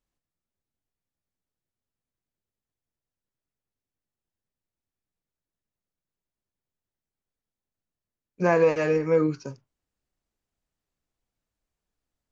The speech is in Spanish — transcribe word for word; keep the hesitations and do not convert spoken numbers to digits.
Dale, dale, me gusta.